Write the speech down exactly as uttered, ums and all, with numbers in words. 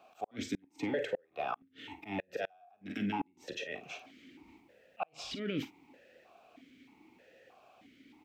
forty students' territory down, and, uh, and that needs to change. I sort of